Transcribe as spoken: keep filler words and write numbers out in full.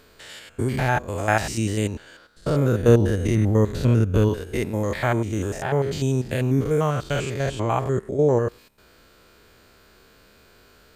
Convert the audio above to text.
last season. Some of the builds didn't work, some of the builds didn't work. How we did with our team, and we put on a special guest, Robert Orr.